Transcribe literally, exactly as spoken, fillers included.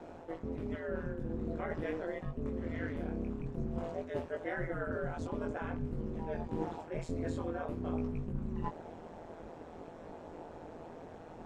in your target or in your area, and then prepare your uh, soda tank, and then place the soda on top.